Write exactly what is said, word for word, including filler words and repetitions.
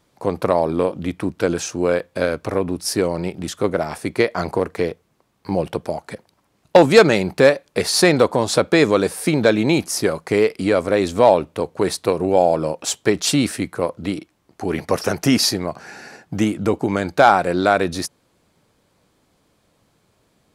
controllo di tutte le sue eh, produzioni discografiche, ancorché molto poche. Ovviamente, essendo consapevole fin dall'inizio che io avrei svolto questo ruolo specifico, di, pur importantissimo, di documentare la registrazione